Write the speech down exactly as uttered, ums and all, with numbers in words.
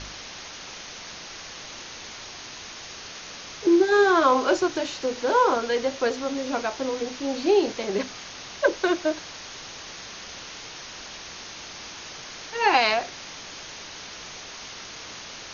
Não, eu só tô estudando e depois vou me jogar pelo LinkedIn, entendeu? É,